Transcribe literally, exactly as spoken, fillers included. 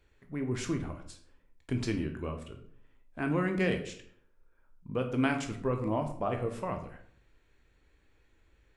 We were sweethearts," continued Guelphdon, "and were engaged, but the match was broken off by her father."